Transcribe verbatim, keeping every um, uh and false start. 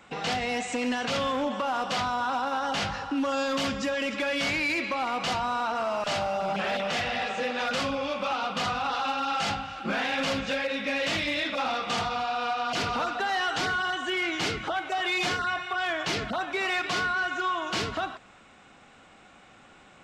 ऐसे न रो बाबा, मैं उजड़ गई बाबा, मैं ऐसे न रो बाबा, मैं उजड़ गई बाबा। हो गया गाजी हो दरिया पर, हो गिरे बाजू, हो